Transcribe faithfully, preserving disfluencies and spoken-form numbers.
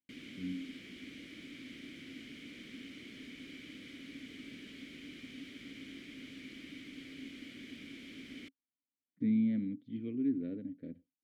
Sim, é muito desvalorizada, né, cara?